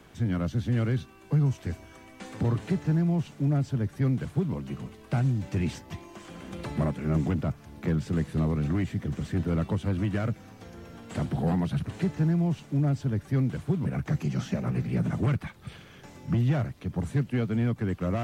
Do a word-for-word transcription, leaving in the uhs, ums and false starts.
Señoras y señores, oiga usted, ¿por qué tenemos una selección de fútbol, digo, tan triste? Bueno, teniendo en cuenta que el seleccionador es Luis y que el presidente de la cosa es Villar, tampoco vamos a... ¿Por qué tenemos una selección de fútbol? Esperar que aquello sea la alegría de la huerta. Villar, que por cierto ya ha tenido que declarar